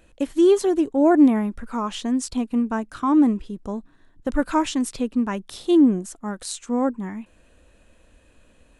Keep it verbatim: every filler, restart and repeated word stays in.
If these are the ordinary precautions taken by common people, the precautions taken by kings are extraordinary.